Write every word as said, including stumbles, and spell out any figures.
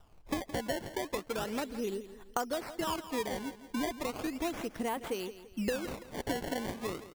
सदस्य टेकड्यांमधील अगस्त्यार्कूडम या प्रसिद्ध शिखराचे बेस स्टेशन आहे.